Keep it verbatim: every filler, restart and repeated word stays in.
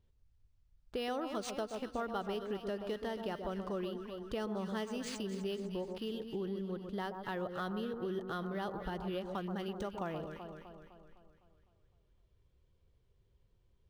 তেওঁৰ হস্তক্ষেপৰ বাবে কৃতজ্ঞতা জ্ঞাপন কৰি তেওঁ মহাজী শ্বিণ্ডেক ৱকিল উল মুতলাক আৰু আমিৰ উল আমৰা উপাধিৰে সন্মানিত কৰে।